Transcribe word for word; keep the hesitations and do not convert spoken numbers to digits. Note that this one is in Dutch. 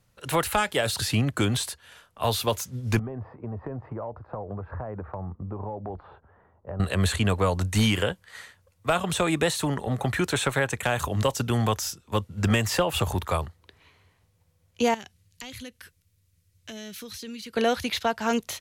Het wordt vaak juist gezien, kunst, als wat de mens in essentie altijd zal onderscheiden van de robots en, en misschien ook wel de dieren. Waarom zou je best doen om computers zover te krijgen om dat te doen wat, wat de mens zelf zo goed kan? Ja, eigenlijk uh, volgens de muzikoloog die ik sprak hangt